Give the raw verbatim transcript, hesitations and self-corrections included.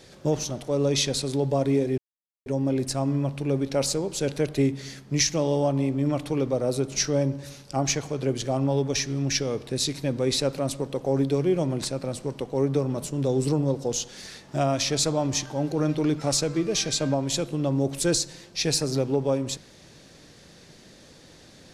მოვხსნათ ყველა ის შესაძლო ბარიერი, რომელიც ამ მიმართულებით არსებობს, ერთ-ერთი მნიშვნელოვანი მიმართულება, რაზეც ჩვენ ამ შეხვედრების განმავლობაში ვიმუშავებთ, ეს იქნება ის სატრანსპორტო კორიდორი, რომელიც სატრანსპორტო კორიდორმაც უნდა უზრუნველყოს შესაბამისი კონკურენტული ფასები და შესაბამისად უნდა მოგვცეს შესაძლებლობა იმ